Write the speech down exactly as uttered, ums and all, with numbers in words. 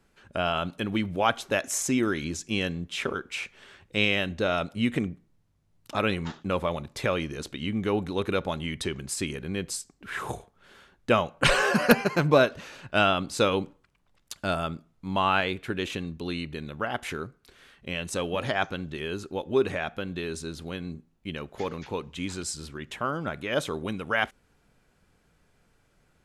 Um, and we watched that series in church. And um, you can, I don't even know if I want to tell you this, but you can go look it up on YouTube and see it. And it's, whew, don't. But um, so um, my tradition believed in the rapture. And so what happened is, what would happen is, is when, you know, quote unquote, Jesus' return, I guess, or when the rapture